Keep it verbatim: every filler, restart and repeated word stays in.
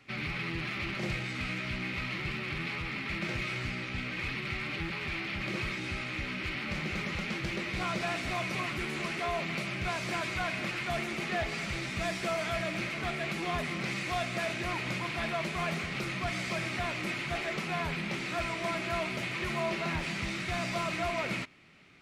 Everyone knows you won't last. Stand by no one.